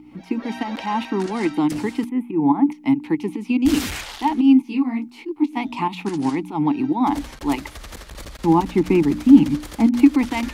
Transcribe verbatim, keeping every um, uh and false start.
two percent cash rewards on purchases you want and purchases you need. That means you earn two percent cash rewards on what you want, like to watch your favorite team, and two percent